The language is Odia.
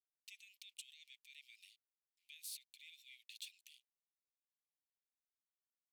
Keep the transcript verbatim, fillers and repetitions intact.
ଦିଗନ୍ତ ଚୋରା ବେପାରୀମାନେ ବେଶ୍ ସକ୍ରିୟ ହୋଇ ଉଠିଛନ୍ତି।